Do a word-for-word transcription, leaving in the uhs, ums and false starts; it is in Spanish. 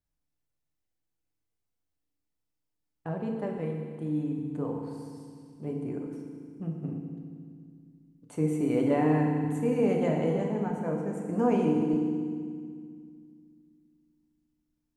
Ahorita veintidós, veintidós. Ujú. Sí, sí, ella, sí, ella, ella es demasiado sensible. No, y